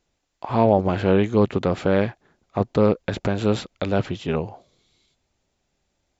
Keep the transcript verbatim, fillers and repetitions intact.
half of my salary goes to the fare after expenses I left with zero